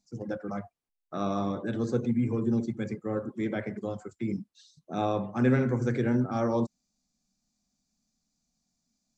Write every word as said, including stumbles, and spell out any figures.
for that product. Uh, that was a T B whole genome sequencing product way back in two thousand fifteen. Uh, Anirban and Professor Kiran are also